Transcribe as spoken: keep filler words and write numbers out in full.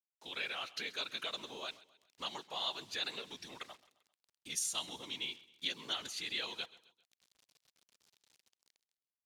കുറെ രാഷ്ട്രീയക്കാർക്ക് കടന്നു പോവാൻ നമ്മൾ പാവം ജനങ്ങൾ ബുദ്ധിമുട്ടണം. ഈ സമൂഹം ഇനി എന്നാണ് ശരിയാവുക?